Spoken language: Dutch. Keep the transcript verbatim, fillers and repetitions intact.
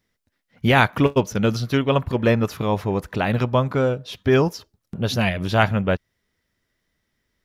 Ja, klopt. En dat is natuurlijk wel een probleem dat vooral voor wat kleinere banken speelt. Dus nou ja, we zagen het bij